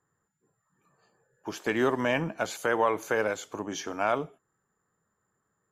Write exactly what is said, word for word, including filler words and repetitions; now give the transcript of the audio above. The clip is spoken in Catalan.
Posteriorment es féu alferes provisional.